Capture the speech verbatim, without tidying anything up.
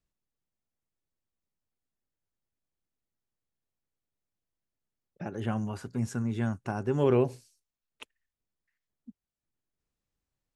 Cara, já almoça pensando em jantar. Demorou.